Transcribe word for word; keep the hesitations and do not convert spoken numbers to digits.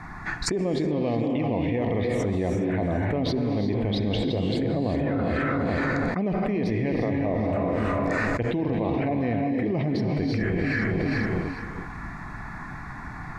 Silloin sinulla on ilo Herrassa ja hän antaa sinulle mitä sinun sydämesi halajaa. Anna tiesi Herran haltuun ja turvaa häneen, kyllä hän sen tekee.